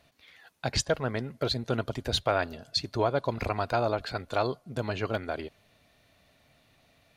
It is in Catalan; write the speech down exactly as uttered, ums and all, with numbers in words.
Externament presenta una petita espadanya, situada com rematada a l'arc central, de major grandària.